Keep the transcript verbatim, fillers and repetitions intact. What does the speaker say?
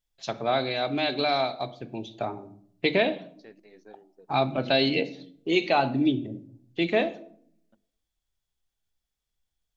चकरा गया। अब मैं अगला आपसे पूछता हूँ, ठीक है। चलिए, जरूर जरूर। आप जी बताइए। पूछिए। एक आदमी है, ठीक है।